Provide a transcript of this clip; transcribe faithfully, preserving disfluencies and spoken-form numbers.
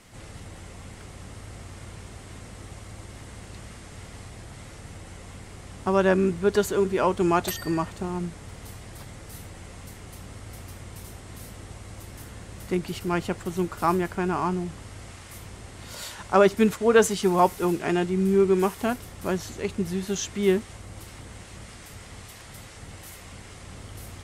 Aber dann wird das irgendwie automatisch gemacht haben. Denke ich mal. Ich habe von so einem Kram ja keine Ahnung. Aber ich bin froh, dass sich überhaupt irgendeiner die Mühe gemacht hat. Weil es ist echt ein süßes Spiel.